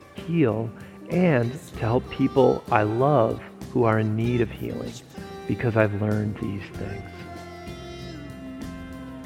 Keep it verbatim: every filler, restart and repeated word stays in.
heal, and to help people I love who are in need of healing, because I've learned these things.